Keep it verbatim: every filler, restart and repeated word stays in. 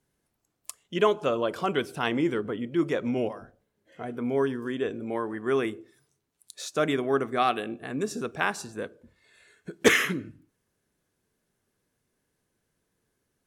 You don't the like hundredth time either, but you do get more, right? The more you read it and the more we really study the Word of God. And, and this is a passage that